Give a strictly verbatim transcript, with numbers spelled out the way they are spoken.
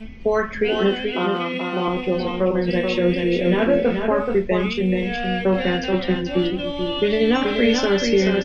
four treatment um, modules or programs I've showed you, and out of the four prevention programs, there's enough resource here